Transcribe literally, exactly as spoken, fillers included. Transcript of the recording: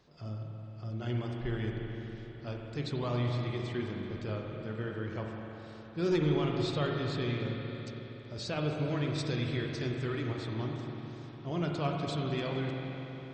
uh, a nine-month period. Uh, it takes a while usually to get through them, but uh, they're very, very helpful. The other thing we wanted to start is a, a Sabbath morning study here at ten thirty once a month. I want to talk to some of the elders